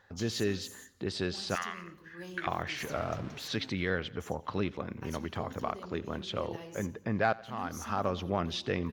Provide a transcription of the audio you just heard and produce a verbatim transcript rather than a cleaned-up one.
This is this is some gosh, um, sixty years before Cleveland. You know, we talked about Cleveland. So, and and that time, how does one stay